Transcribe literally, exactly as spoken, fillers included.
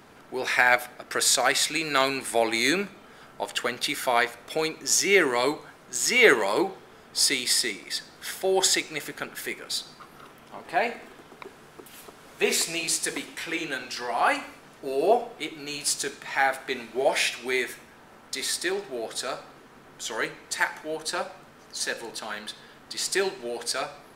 will have a precisely known volume of twenty-five point zero zero cc's, four significant figures. Okay? This needs to be clean and dry, or it needs to have been washed with distilled water, sorry, tap water several times, distilled water,